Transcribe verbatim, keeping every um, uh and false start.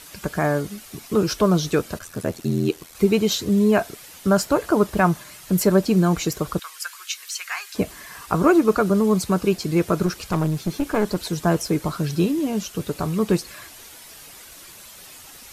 такая, ну и что нас ждет, так сказать. И ты видишь не настолько вот прям консервативное общество, в котором закручены все гайки, а вроде бы как бы, ну вон, смотрите, две подружки там, они хихикают, обсуждают свои похождения, что-то там, ну то есть